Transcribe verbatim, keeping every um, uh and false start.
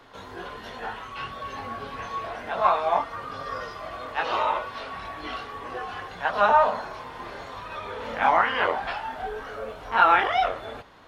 Hello? Hello? Hello? How are you? How are you?